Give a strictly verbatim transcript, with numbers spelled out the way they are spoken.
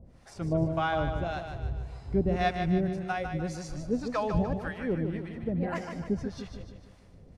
Simone Biles, uh, good to have you here tonight. And this is this is old home for you. I mean, you've been here. This is